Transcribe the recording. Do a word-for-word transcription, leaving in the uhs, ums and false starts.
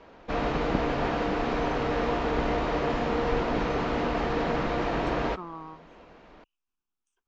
か。